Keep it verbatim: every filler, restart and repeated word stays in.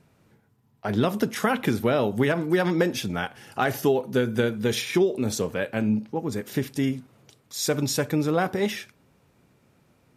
I love the track as well. We haven't we haven't mentioned that. I thought the the, the shortness of it, and what was it, fifty-seven seconds a lap-ish?